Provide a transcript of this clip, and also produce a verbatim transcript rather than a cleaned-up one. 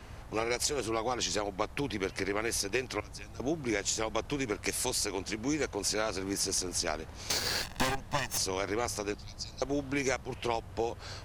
Una relazione sulla quale ci siamo battuti perché rimanesse dentro l'azienda pubblica e ci siamo battuti perché fosse contribuita e considerata servizio essenziale. Per un pezzo è rimasta dentro l'azienda pubblica, purtroppo